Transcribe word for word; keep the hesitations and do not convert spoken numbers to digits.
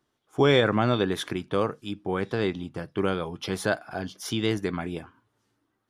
Fue hermano del escritor y poeta de literatura gauchesa Alcides de María.